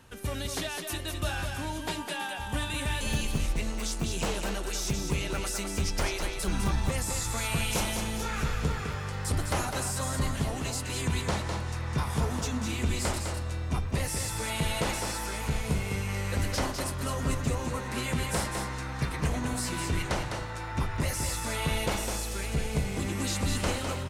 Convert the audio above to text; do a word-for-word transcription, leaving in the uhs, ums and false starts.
From the shot to the back, proving God really had it. And wish me here and I wish you well. I'ma send you straight up to my best friend, to the Father, Son, and Holy Spirit. I hold you dearest, my best friend. Let the trumpets blow with your appearance. I can almost hear it, my best friend. When you wish me here,